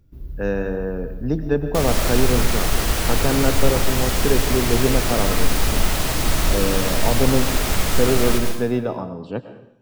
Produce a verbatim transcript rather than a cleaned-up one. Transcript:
Ee, ligde bu kadar kayırınca hakemler tarafından sürekli lehine karar verilsin. Ee, adımız terör örgütleriyle anılacak.